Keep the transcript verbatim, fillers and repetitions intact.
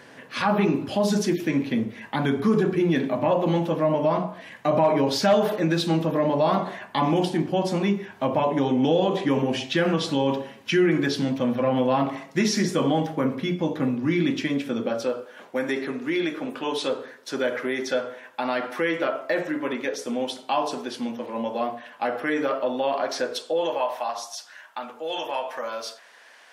Having positive thinking and a good opinion about the month of Ramadan, about yourself in this month of Ramadan, and most importantly, about your Lord, your most generous Lord, during this month of Ramadan. This is the month when people can really change for the better, when they can really come closer to their Creator. And I pray that everybody gets the most out of this month of Ramadan. I pray that Allah accepts all of our fasts and all of our prayers.